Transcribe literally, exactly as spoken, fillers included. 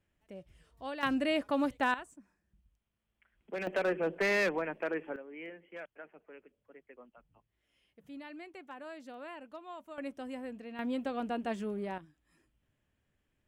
Hola Andrés, ¿cómo estás? Buenas tardes a ustedes, buenas tardes a la audiencia, gracias por, el, por este contacto. Finalmente paró de llover, ¿cómo fueron estos días de entrenamiento con tanta lluvia?